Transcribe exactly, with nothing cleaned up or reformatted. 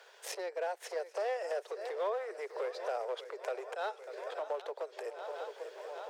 Grazie, grazie a te e a tutti voi di questa ospitalità, sono molto contento.